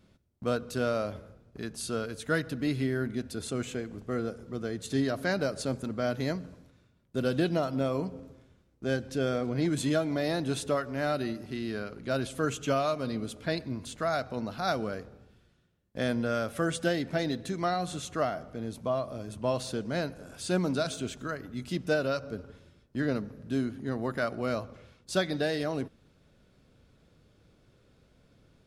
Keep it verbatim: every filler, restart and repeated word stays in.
But uh, it's uh, it's great to be here and get to associate with Brother, Brother H D. I found out something about him that I did not know, that uh, when he was a young man, just starting out, he, he uh, got his first job, and he was painting stripe on the highway. And uh, first day, he painted two miles of stripe, and his, bo- uh, his boss said, "Man, Simmons, that's just great. You keep that up, and you're going to do, you're going to work out well." Second day, he only